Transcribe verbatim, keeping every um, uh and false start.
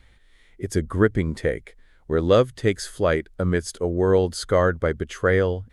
It's a gripping take, where love takes flight amidst a world scarred by betrayal